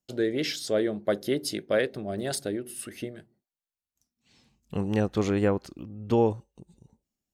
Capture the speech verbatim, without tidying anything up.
Каждая вещь в своем пакете, и поэтому они остаются сухими. У меня тоже, я вот до